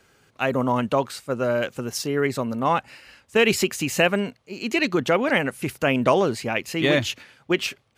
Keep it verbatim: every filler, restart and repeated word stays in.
Eight or nine dogs for the for the series on the night. thirty sixty-seven, he did a good job. We went around at fifteen dollars, Yatesy, yeah. which which